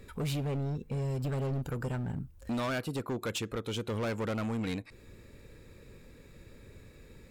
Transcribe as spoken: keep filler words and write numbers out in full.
oživený e, divadelním programem. No, já ti děkuju, Kači, protože tohle je voda na můj mlýn.